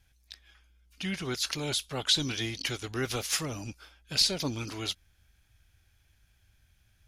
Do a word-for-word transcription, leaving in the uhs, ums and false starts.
Due to its close proximity to the River Frome, a settlement was